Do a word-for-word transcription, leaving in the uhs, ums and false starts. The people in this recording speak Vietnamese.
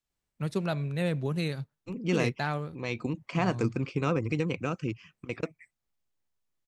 Nói chung là nếu mày muốn thì Với cứ để lại tao. mày cũng khá là tự ờ tin khi nói về những cái nhóm nhạc đó, thì mày có